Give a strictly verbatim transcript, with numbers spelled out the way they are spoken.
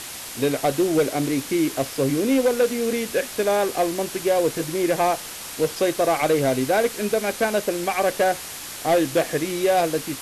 للعدو الأمريكي الصهيوني والذي يريد احتلال المنطقة وتدميرها والسيطرة عليها. لذلك عندما كانت المعركة البحرية التي